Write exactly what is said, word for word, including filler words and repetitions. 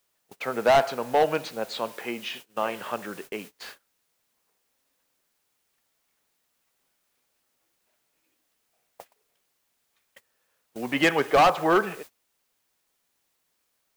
We'll turn to that in a moment, and that's on page nine hundred eight. We'll begin with God's Word.